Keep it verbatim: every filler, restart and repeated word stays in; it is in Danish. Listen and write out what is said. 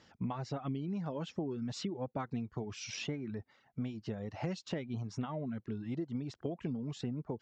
Mahsa Amini har også fået massiv opbakning på sociale medier. Et hashtag i hendes navn er blevet et af de mest brugte nogensinde på